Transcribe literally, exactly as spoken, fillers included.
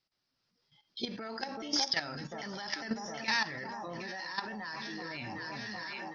He broke up these stones and left them scattered over the Abenaki land.